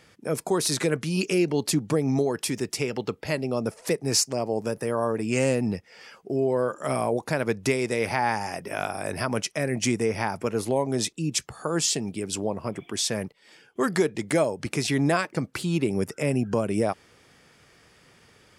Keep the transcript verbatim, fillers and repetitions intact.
of course, is going to be able to bring more to the table depending on the fitness level that they're already in, or uh, what kind of a day they had uh, and how much energy they have. But as long as each person gives one hundred percent, we're good to go, because you're not competing with anybody else.